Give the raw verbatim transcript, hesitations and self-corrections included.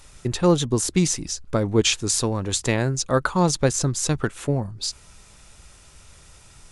Intelligible species, by which the soul understands, are caused by some separate forms.